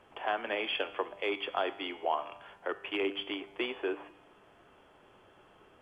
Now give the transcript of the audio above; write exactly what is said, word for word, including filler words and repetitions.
contamination from H I V one. Her PhD thesis